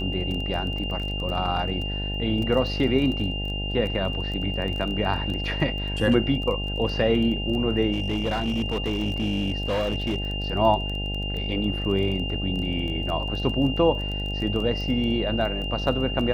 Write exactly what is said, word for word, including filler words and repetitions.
dei rimpianti particolari, e i grossi eventi chi è che ha la possibilità di cambiarli? Cioè, certo. Come piccolo, o sei uno dei, dei grandi potenti storici, se no è ininfluente. Quindi no, a questo punto, se dovessi andare nel passato per cambiare